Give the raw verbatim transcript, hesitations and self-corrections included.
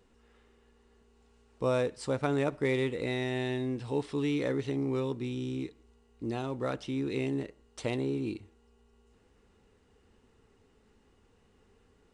But so I finally upgraded, and hopefully everything will be now brought to you in ten eighty.